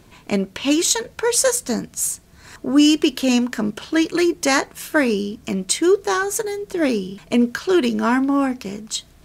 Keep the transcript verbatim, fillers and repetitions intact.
and patient persistence, we became completely debt-free in two thousand three, including our mortgage.